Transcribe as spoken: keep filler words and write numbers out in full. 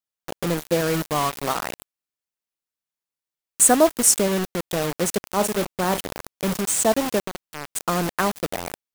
in a very long line. Some of the stolen crypto was deposited gradually into seven different accounts on Alphabet,